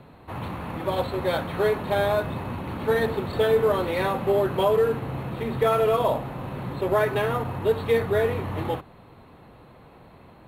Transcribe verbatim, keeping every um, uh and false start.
You've also got tread tabs, transom saver on the outboard motor. She's got it all. So right now, let's get ready and we'll